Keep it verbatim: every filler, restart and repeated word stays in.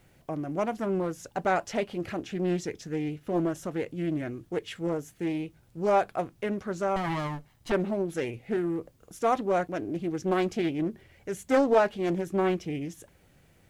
on them. One of them was about taking country music to the former Soviet Union, which was the work of impresario Jim Halsey, who started work when he was nineteen, is still working in his nineties.